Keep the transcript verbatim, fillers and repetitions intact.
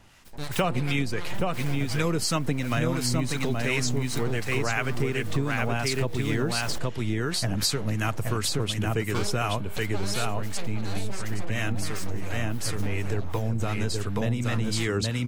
Talking music, talking music. I've noticed something in my own musical taste where they've gravitated to in the last couple years. Last couple years, and I'm certainly not the first person to figure this out. To figure this out, Springsteen and Springsteen band certainly band made their bones on this for many, many years. Many.